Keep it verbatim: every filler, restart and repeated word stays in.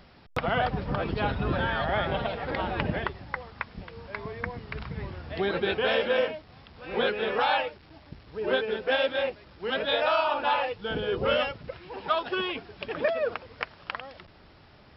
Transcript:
All right. All right. Ready. Whip it, baby. Whip it right. Whip it, baby. Whip it all night. Let it whip. Go team.